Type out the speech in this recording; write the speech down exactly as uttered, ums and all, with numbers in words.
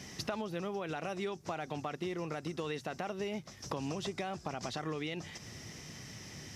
Estamos de nuevo en la radio para compartir un ratito de esta tarde con música, para pasarlo bien.